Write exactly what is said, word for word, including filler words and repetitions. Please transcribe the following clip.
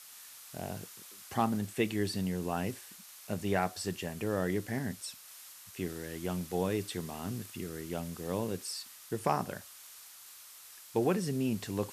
uh, prominent figures in your life of the opposite gender are your parents. If you're a young boy, it's your mom. If you're a young girl, it's your father. But what does it mean to look